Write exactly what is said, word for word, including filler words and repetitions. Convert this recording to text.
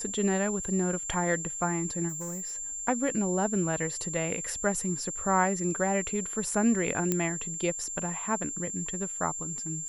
said Janetta with a note of tired defiance in her voice. "I've written eleven letters today, expressing surprise and gratitude for sundry unmerited gifts, but I haven't written to the Froplinsons."